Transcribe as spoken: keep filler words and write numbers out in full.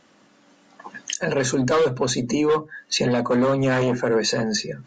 El resultado es positivo si en la colonia hay efervescencia.